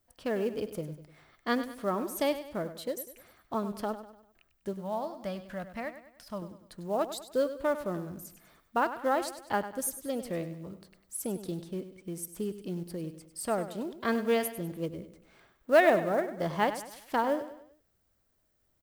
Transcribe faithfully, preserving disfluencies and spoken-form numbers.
carried it in, and from safe perches on top the wall they prepared to, to watch the performance. Buck rushed at the splintering wood, sinking his teeth into it, surging and wrestling with it. Wherever the hatchet fell